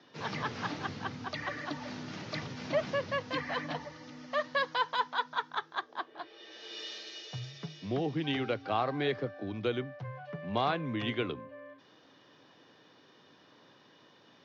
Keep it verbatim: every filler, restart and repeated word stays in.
മോഹിനിയുടെ കാർമേഘ കൂന്തലും മാൻമിഴികളും